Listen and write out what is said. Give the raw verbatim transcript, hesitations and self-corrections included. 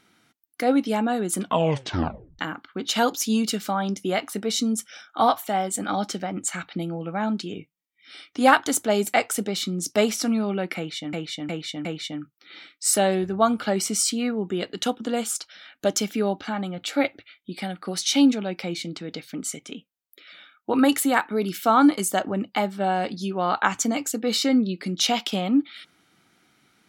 Go With Yamo is an art app which helps you to find the exhibitions, art fairs and art events happening all around you. The app displays exhibitions based on your location. So the one closest to you will be at the top of the list, but if you're planning a trip, you can of course change your location to a different city. What makes the app really fun is that whenever you are at an exhibition, you can check in